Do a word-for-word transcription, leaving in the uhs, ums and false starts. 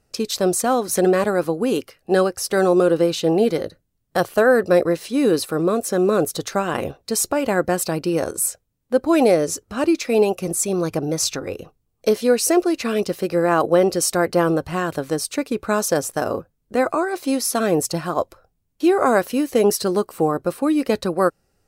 teach themselves in a matter of a week, no external motivation needed. A third might refuse for months and months to try, despite our best ideas. The point is, potty training can seem like a mystery. If you're simply trying to figure out when to start down the path of this tricky process, though, there are a few signs to help. Here are a few things to look for before you get to work.